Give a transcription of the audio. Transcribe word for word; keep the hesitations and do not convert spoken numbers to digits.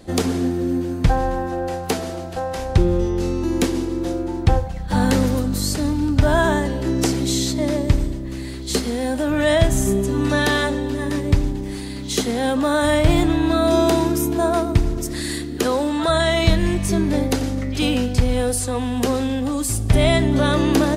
Someone who stand by my